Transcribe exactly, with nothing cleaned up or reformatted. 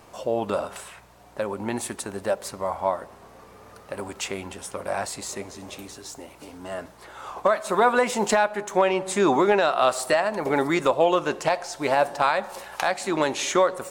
hold of, that it would minister to the depths of our heart, that it would change us. Lord, I ask these things in Jesus' name. Amen. All right, so Revelation chapter twenty-two. We're going to uh, stand and we're going to read the whole of the text. We have time. I actually went short the